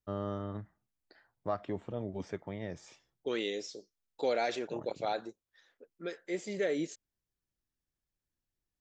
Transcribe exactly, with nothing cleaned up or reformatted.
Vaca e o Frango, você conhece? Conheço. Coragem com Pronto. Covarde. Mas esses daí